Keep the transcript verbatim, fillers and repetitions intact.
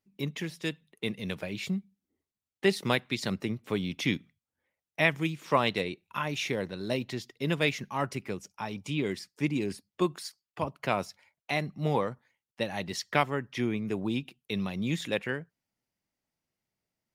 Interested in innovation? This might be something for you too. Every Friday, I share the latest innovation articles, ideas, videos, books, podcasts, and more that I discovered during the week in my newsletter